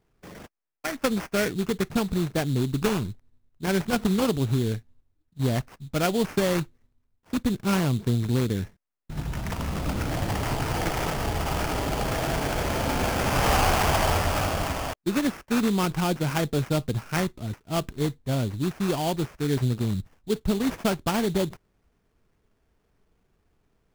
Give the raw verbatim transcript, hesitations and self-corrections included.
Right from the start, we get the companies that made the game. Now, there's nothing notable here yet, but I will say, keep an eye on things later. We get a skating montage to hype us up, and hype us up it does. We see all the skaters in the game, with police trucks by the dead